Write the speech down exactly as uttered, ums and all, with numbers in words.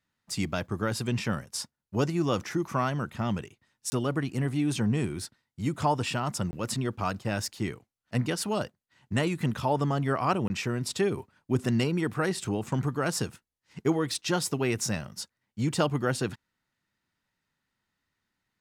To you by Progressive Insurance. Whether you love true crime or comedy, celebrity interviews or news, you call the shots on what's in your podcast queue. And guess what? Now you can call them on your auto insurance too with the Name Your Price tool from Progressive. It works just the way it sounds. You tell Progressive